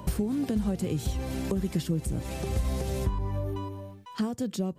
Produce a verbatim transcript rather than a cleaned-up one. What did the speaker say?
Ton bin heute ich, Ulrike Schulze. Harte Job,